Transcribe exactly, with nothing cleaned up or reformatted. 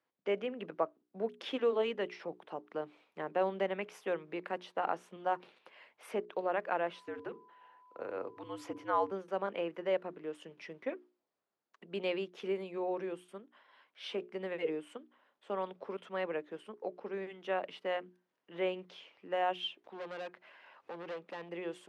Dediğim gibi bak bu kil olayı da çok tatlı. Yani ben onu denemek istiyorum. Birkaç da aslında set olarak araştırdım. Ee, bunun setini aldığın zaman evde de yapabiliyorsun çünkü. Bir nevi kilini yoğuruyorsun, şeklini veriyorsun. Sonra onu kurutmaya bırakıyorsun. O kuruyunca işte renkler kullanarak onu renklendiriyorsun.